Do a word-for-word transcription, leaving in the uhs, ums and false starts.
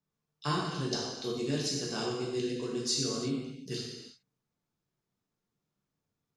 Ha redatto diversi cataloghi delle collezioni del